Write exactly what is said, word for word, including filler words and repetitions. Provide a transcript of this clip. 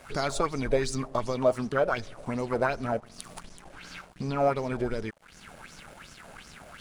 Passover and the days of unleavened bread. I went over that, and I no, I don't want to do that